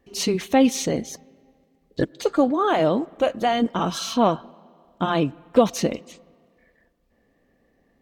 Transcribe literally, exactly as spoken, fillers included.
two faces. It took a while, but then, aha, I got it.